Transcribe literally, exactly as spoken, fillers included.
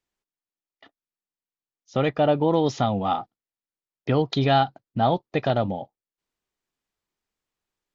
それから五郎さんは、病気が治ってからも、